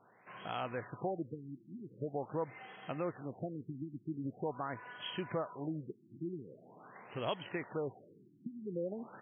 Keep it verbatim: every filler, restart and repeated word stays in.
Uh, they're supported by the football club, and those in attendance are usually the club by Super League. So the Hub State Club in the morning.